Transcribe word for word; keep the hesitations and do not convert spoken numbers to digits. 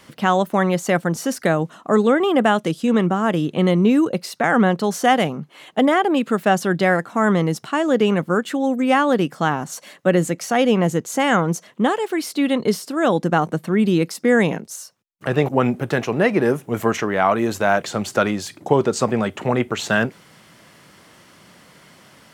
California, San Francisco are learning about the human body in a new experimental setting. Anatomy professor Derek Harmon is piloting a virtual reality class, but as exciting as it sounds, not every student is thrilled about the three D experience. I think one potential negative with virtual reality is that some studies quote that something like twenty percent